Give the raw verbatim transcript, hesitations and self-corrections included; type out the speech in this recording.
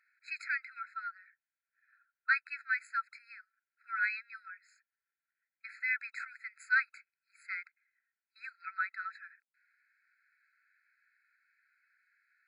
She turned to her father. I give myself to you, for I am yours. If there be truth in sight, he said, you are my daughter.